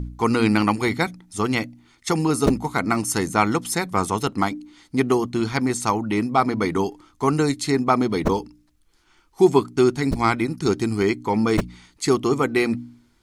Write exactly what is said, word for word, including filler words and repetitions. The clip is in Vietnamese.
Có nơi nắng nóng gay gắt, gió nhẹ. Trong mưa dông có khả năng xảy ra lốc sét và gió giật mạnh, nhiệt độ từ hai mươi sáu đến ba mươi bảy độ, có nơi trên ba mươi bảy độ. Khu vực từ Thanh Hóa đến Thừa Thiên Huế có mây, chiều tối và đêm